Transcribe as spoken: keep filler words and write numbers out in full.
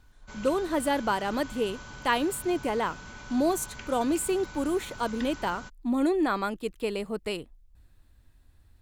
दोन हजार बारा मध्ये टाइम्सने त्याला 'मोस्ट प्रॉमिसिंग पुरुष अभिनेता' म्हणून नामांकित केले होते.